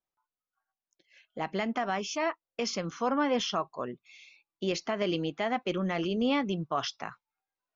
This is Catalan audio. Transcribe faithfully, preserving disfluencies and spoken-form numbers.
La planta baixa és en forma de sòcol i està delimitada per una línia d'imposta.